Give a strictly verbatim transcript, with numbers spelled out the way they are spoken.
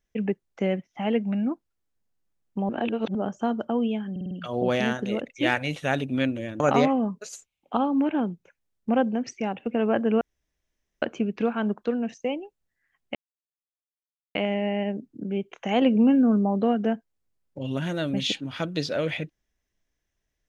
بت... بتتعالج منه. الموضوع القلب بقى صعب قوي يعني، هو وفي ناس يعني دلوقتي. يعني ايه تتعالج منه؟ يعني هو دي اه. بس؟ اه، مرض. مرض نفسي على فكرة بقى دلوقتي، بتروح عند دكتور نفساني، آه بتتعالج منه الموضوع ده. والله انا مش. مش محبذ قوي حته